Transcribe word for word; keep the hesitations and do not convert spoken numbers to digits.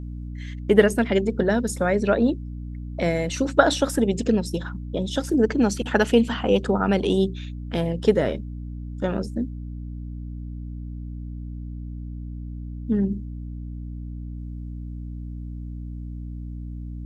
في درسنا الحاجات دي كلها، بس لو عايز رأيي، آه شوف بقى الشخص اللي بيديك النصيحة، يعني الشخص اللي بيديك النصيحة ده فين في حياته وعمل ايه، آه كده يعني. فاهم قصدي؟ مم.